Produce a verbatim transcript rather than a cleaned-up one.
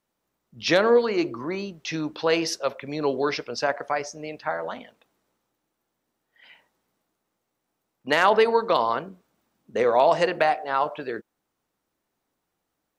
generally agreed to place of communal worship and sacrifice in the entire land. Now they were gone. They were all headed back now to their